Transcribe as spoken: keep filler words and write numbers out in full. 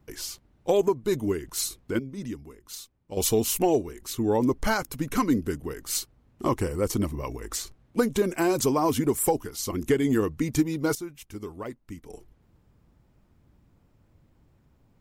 All the big wigs, then medium wigs. Also small wigs who are on the path to becoming big wigs. Okay, that's enough about wigs. LinkedIn Ads allows you to focus on getting your B two B message to the right people.